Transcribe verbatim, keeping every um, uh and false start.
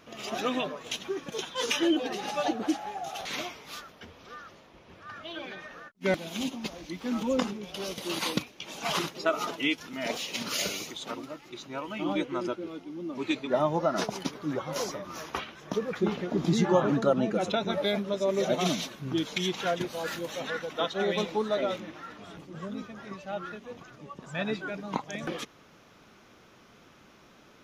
Sir एक मैं request करूंगा इस नेहरू ना यूं नजर मुझे यहाँ होगा ना तो यहाँ से किसी को आप इनकार नहीं कर सकते। अच्छा सा टेंट लगा लो, ये तीस चालीस आदमियों का होगा, दस टेबल फुल लगा दो, डोनेशन के हिसाब से मैनेज करना चाहिए।